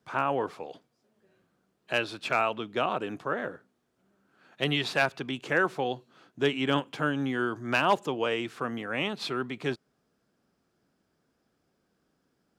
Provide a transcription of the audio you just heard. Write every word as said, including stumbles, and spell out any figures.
powerful as a child of God in prayer. And you just have to be careful that you don't turn your mouth away from your answer, because